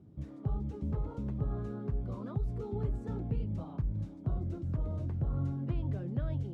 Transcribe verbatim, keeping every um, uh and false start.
Open for fun. Gone old school with some bebop. Open for fun. Bingo nineties.